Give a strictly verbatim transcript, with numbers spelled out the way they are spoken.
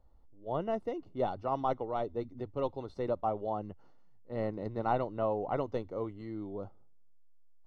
one, I think. Yeah, John Michael Wright. They they put Oklahoma State up by one, and and then I don't know. I don't think O U